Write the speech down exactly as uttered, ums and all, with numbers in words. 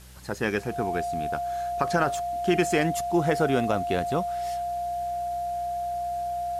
자세하게 살펴보겠습니다. 박찬하 케이비에스 N 축구 해설위원과 함께하죠.